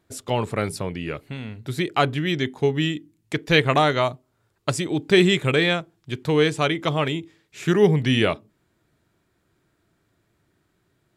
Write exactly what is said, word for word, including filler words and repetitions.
Conference आउंदी आ, तुसीं अज भी देखो भी कित्थे खड़ा हैगा, असीं उत्थे ही खड़े आ जित्थों ये सारी कहानी शुरू हुंदी आ।